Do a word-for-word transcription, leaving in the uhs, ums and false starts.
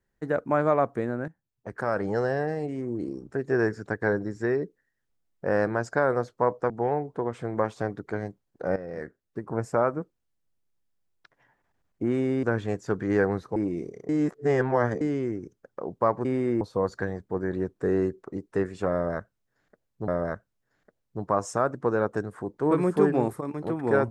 Ainda- Mas vale a pena, né? É carinho, né? E tô entendendo o que você tá querendo dizer. É, mas, cara, nosso papo tá bom. Tô gostando bastante do que a gente é, tem conversado. E da gente sobre alguns. E, e, temos a- e o papo de sócios que a gente poderia ter e teve já no no passado e poderá ter no Foi futuro muito foi bom, foi muito muito bom. criativo.